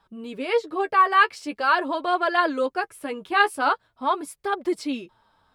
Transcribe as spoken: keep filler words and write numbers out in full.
निवेश घोटालाक शिकार होबयवला लोकक सङ्ख्यासँ हम स्तब्ध छी।